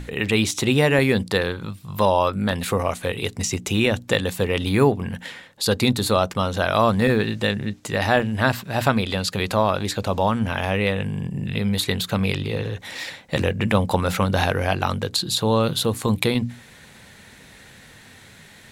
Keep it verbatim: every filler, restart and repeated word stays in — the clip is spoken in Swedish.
registrerar ju inte vad människor har för etnicitet eller för religion. Så att det är inte så att man säger, ja nu, det, det här, den här, här familjen ska vi ta, vi ska ta barnen här, här är en, en muslimsk familj eller de kommer från det här och det här landet. Så, så funkar ju inte.